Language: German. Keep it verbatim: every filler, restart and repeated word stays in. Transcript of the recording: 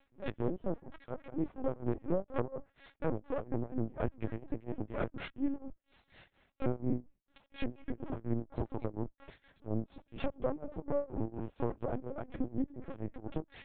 Ich weiß, das ist gerade gar nicht so lange her, aber ähm, so allgemein die alten Geräte geht und die alten Spiele, ähm, finde ich das allgemein komfortabel. Und ich habe damals sogar so, so eine Akademie-Anekdote,